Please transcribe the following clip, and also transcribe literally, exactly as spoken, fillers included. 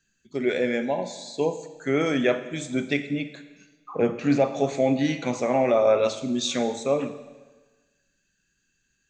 que le M M A, sauf qu'il y a plus de techniques euh, plus approfondies concernant la, la soumission au sol.